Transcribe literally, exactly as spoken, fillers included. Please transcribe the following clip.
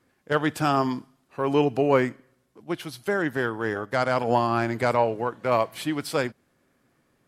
every time her little boy, which was very, very rare, got out of line and got all worked up, she would say,